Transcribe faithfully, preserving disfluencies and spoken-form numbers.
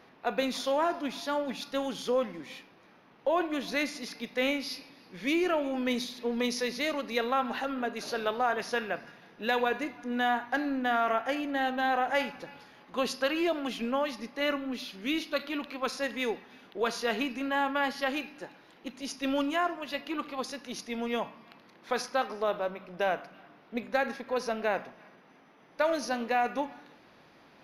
Abençoados são os teus olhos, olhos esses que tens, viram o mensageiro de Allah, Muhammad sallallahu alaihi wasallam. Lawaditna anna ra'ayna ma ra'ayta. Gostaríamos nós de termos visto aquilo que você viu. Wa shahidna ma shahidta. E testemunharmos aquilo que você testemunhou. Fastaghdaba Miqdad. Miqdad ficou zangado. Tão zangado